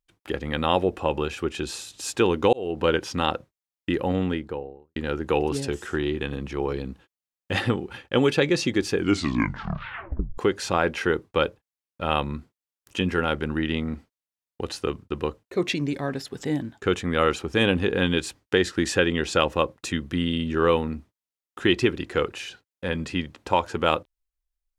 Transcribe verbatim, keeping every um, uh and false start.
getting a novel published, which is still a goal, but it's not the only goal. You know, the goal is yes. to create and enjoy, and, and and which I guess you could say, this is a quick side trip, but um, Ginger and I have been reading, what's the, the book? Coaching the Artist Within. Coaching the Artist Within, and and it's basically setting yourself up to be your own creativity coach. And he talks about